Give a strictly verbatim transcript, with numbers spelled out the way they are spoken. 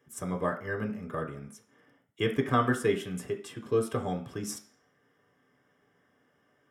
some of our airmen and guardians. If the conversations hit too close to home, please